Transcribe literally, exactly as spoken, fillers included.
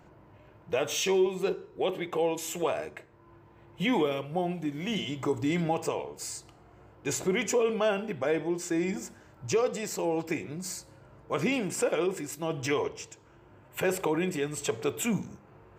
That shows what we call swag. You are among the league of the immortals. The spiritual man, the Bible says, judges all things, but he himself is not judged. First Corinthians chapter two.